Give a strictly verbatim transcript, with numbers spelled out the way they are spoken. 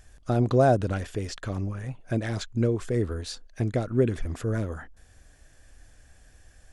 I'm glad that I faced Conway and asked no favors and got rid of him forever.